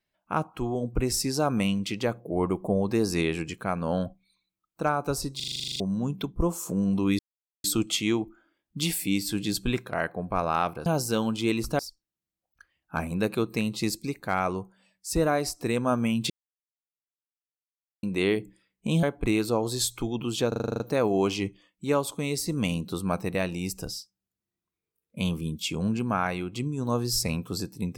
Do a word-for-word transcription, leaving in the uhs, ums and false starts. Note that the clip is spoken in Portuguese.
atuam precisamente de acordo com o desejo de Kanon. Trata-se de algo muito profundo e sutil, difícil de explicar com palavras. A razão de ele estar, ainda que eu tente explicá-lo, será extremamente entender em estar preso aos estudos de até hoje e aos conhecimentos materialistas. Em vinte e um de maio de mil novecentos e trinta